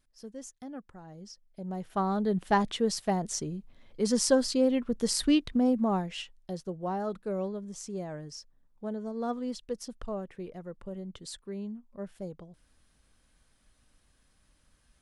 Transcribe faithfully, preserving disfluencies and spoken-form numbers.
So this enterprise, in my fond and fatuous fancy, is associated with the sweet Mae Marsh as the wild girl of the Sierras, one of the loveliest bits of poetry ever put into screen or fable.